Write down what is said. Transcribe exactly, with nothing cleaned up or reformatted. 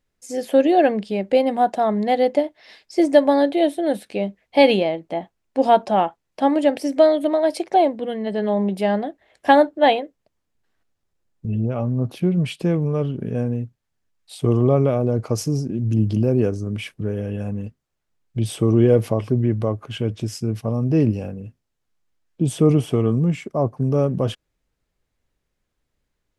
Size soruyorum ki benim hatam nerede? Siz de bana diyorsunuz ki her yerde. Bu hata. Tamam hocam, siz bana o zaman açıklayın bunun neden olmayacağını. Kanıtlayın. İyi anlatıyorum işte, bunlar yani sorularla alakasız bilgiler yazılmış buraya yani. Bir soruya farklı bir bakış açısı falan değil yani. Bir soru sorulmuş, aklında başka